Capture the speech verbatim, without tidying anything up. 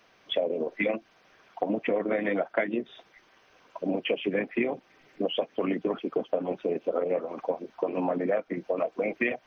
mucha devoción, con mucho orden en las calles, con mucho silencio. Los actos litúrgicos también se desarrollaron con, con normalidad y con afluencia.